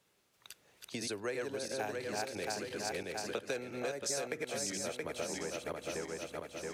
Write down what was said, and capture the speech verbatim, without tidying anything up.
He's a regular and he's connected, but then at the same time,